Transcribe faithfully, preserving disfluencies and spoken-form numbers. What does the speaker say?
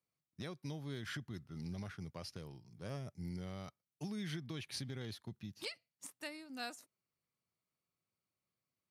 Я вот новые шипы на машину поставил, да, на лыжи дочке собираюсь купить. Стою у нас